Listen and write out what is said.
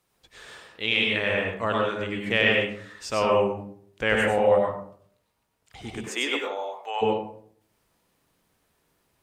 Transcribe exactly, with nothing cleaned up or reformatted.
in Ireland and the U K, so therefore he could see the ball, but